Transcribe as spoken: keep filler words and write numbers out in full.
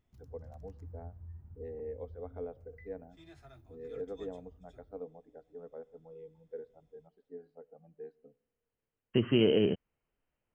se pone la música eh, o se bajan las persianas. Eh, es lo que llamamos una casa domótica, así que me parece muy, muy interesante. No sé si es exactamente esto. Sí, sí. Eh...